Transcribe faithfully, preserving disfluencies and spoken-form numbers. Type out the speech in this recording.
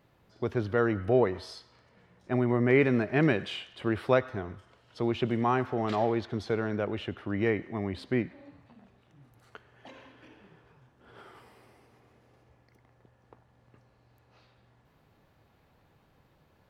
with his very voice. And we were made in the image to reflect him. So we should be mindful and always considering that we should create when we speak.